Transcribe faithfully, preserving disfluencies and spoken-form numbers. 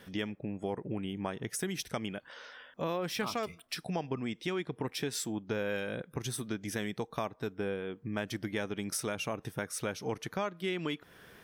D M cum vor unii mai extremiști ca mine. Uh, și așa, okay. ce cum am bănuit eu e că procesul de procesul de designuit o carte de Magic the Gathering slash Artifact slash orice card game e